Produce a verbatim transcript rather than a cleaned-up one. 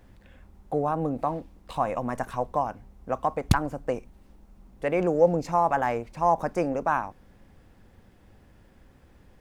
กูว่ามึงต้องถอยออกมาจากเขาก่อนแล้วก็ไปตั้งสติจะได้รู้ว่ามึงชอบอะไรชอบเขาจริงหรือเปล่า